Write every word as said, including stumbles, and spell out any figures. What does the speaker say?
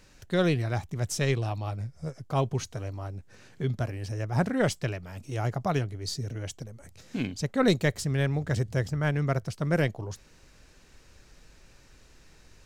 Kölinia lähtivät seilaamaan, kaupustelemaan ympäriinsä ja vähän ryöstelemäänkin, ja aika paljonkin vissiin ryöstelemäänkin. Hmm. Se Kölin keksiminen mun käsittääkseni, mä en ymmärrä tuosta merenkulusta.